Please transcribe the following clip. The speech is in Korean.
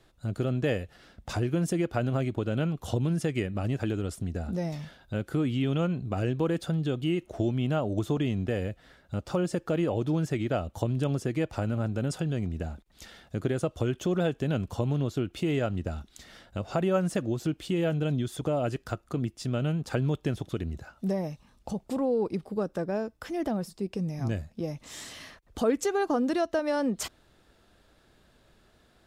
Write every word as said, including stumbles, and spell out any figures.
그런데 밝은색에 반응하기보다는 검은색에 많이 달려들었습니다. 네. 그 이유는 말벌의 천적이 곰이나 오소리인데 털 색깔이 어두운 색이라 검정색에 반응한다는 설명입니다. 그래서 벌초를 할 때는 검은 옷을 피해야 합니다. 화려한 색 옷을 피해야 한다는 뉴스가 아직 가끔 있지만은 잘못된 속설입니다. 네, 거꾸로 입고 갔다가 큰일 당할 수도 있겠네요. 네. 예, 벌집을 건드렸다면